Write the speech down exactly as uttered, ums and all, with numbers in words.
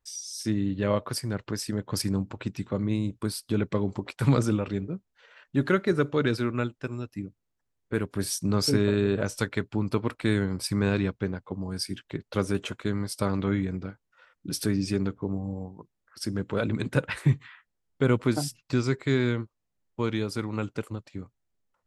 Si ya va a cocinar, pues si me cocina un poquitico a mí, pues yo le pago un poquito más del arriendo. Yo creo que esa podría ser una alternativa, pero pues no Sí, sé porque hasta qué punto, porque sí me daría pena como decir que tras de hecho que me está dando vivienda, le estoy diciendo como si me puede alimentar. Pero ah, pues yo sé que podría ser una alternativa.